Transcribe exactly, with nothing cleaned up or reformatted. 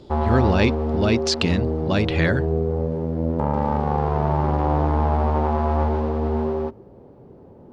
You're light, light skin, light hair.